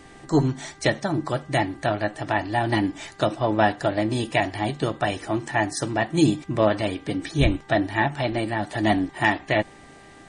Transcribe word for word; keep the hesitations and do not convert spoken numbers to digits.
กลุ่มจะต้องกดดันต่อรัฐบาลลาวนั้นก็เพราะว่ากรณีการหายตัวไปของทานสมบัตินี้บ่ได้เป็นเพียงปัญหาภายในลาวเท่านั้นหากแต่